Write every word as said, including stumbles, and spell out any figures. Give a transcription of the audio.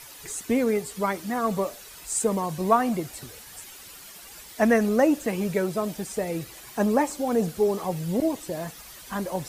experience right now, but some are blinded to it. And then later he goes on to say, unless one is born of water and of